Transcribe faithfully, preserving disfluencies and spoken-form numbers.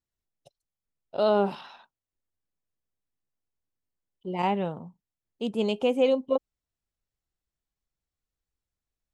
Oh, claro. Y tiene que ser un poco,